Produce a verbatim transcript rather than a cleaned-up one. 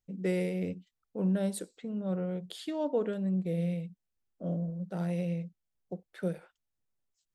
내 온라인 쇼핑몰을 키워보려는 게 어 나의 목표야.